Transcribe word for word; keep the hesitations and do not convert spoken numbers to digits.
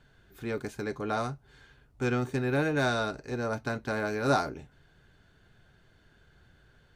frío que se le colaba, pero en general era, era bastante agradable.